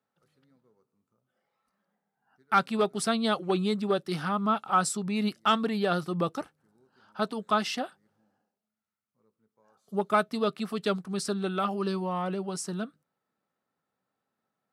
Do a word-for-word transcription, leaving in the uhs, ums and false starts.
akiwakusanya wenyeji wa Tihama asubiri amri ya Hazrat Bakar. Hazrat Ukasha wakati wa kifo cha Mtume sallallahu alaihi wa alihi wasallam